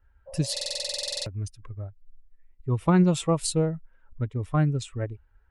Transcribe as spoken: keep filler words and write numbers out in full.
To see, Mister Bhagat. You'll find us rough, sir, but you'll find us ready.